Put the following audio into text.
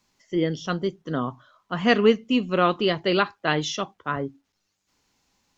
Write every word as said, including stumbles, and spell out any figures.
yn Llandudno oherwydd difrod i adeiladau siopau.